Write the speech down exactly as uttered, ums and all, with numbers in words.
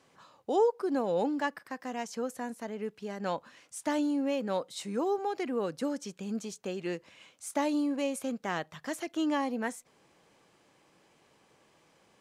多くの音楽家から称賛されるピアノスタインウェイの主要モデルを常時展示しているスタインウェイセンター高崎があります。